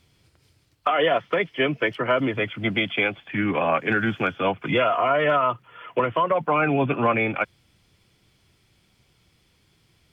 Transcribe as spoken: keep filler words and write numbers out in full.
Uh, yeah, thanks, Jim. Thanks for having me. Thanks for giving me a chance to uh, introduce myself. But yeah, I uh, when I found out Brian wasn't running, I